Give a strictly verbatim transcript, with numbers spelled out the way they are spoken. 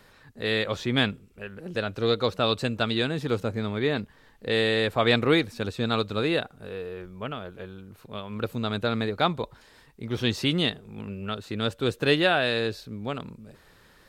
Eh, Osimhen, el, el delantero que ha costado ochenta millones y lo está haciendo muy bien. Eh, Fabián Ruiz se lesiona el otro día. Eh, bueno, el, el hombre fundamental en el medio campo. Incluso Insigne, no, si no es tu estrella, es bueno.